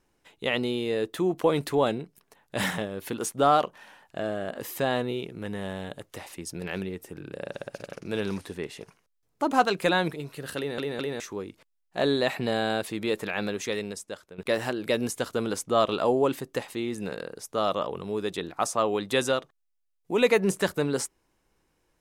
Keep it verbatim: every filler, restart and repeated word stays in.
يعني اثنين نقطة واحد في الإصدار الثاني من التحفيز من عملية من الموتيفيشن. طب هذا الكلام يمكن خلينا خلينا خلينا شوي. هل احنا في بيئة العمل وش قاعدين نستخدم؟ هل قاعد نستخدم الإصدار الأول في التحفيز، إصدار أو نموذج العصا والجزر، ولا قاعد نستخدم